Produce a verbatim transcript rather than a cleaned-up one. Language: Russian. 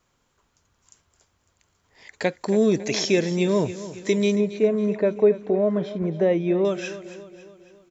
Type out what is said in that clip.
какую то херню ты мне ничем никакой помощи не даешь